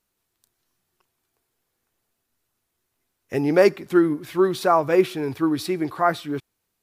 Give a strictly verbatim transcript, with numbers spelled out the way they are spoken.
And you make through through salvation and through receiving Christ, you're